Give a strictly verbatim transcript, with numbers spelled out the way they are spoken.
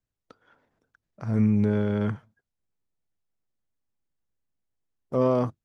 هن اه